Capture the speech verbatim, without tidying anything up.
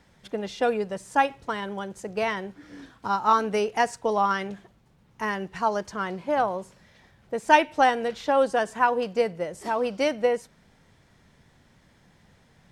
I'm just going to show you the site plan once again uh, on the Esquiline and Palatine Hills. The site plan that shows us how he did this. How he did this